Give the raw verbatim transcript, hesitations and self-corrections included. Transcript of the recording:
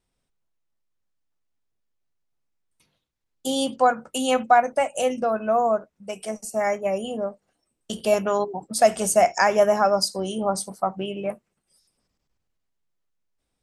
Y, por, y en parte el dolor de que se haya ido y que no, o sea, que se haya dejado a su hijo, a su familia.